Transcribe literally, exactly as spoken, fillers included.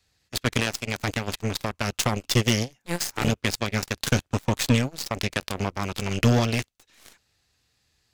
Det spekuleras kring att han kanske kommer starta Trump T V. Han uppges vara ganska trött på Fox News. Han tycker att de har behandlat honom dåligt.